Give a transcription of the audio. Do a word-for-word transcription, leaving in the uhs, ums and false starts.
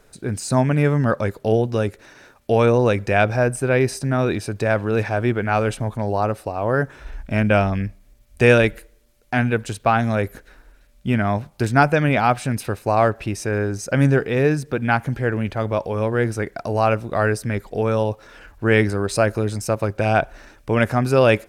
And so many of them are like old, like oil, like dab heads that I used to know that used to dab really heavy, but now they're smoking a lot of flower. And um, they like ended up just buying like, you know, there's not that many options for flower pieces. I mean, there is, but not compared to when you talk about oil rigs. Like a lot of artists make oil rigs or recyclers and stuff like that. But when it comes to like